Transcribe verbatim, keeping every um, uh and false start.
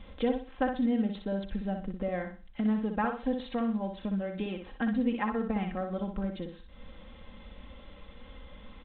just such an image those presented there, and as about such strongholds from their gates unto the outer bank are little bridges.